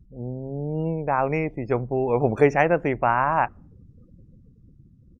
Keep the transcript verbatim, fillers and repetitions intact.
อืมดาวนี่สีชมพูเออผมเคยใช้แต่สีฟ้า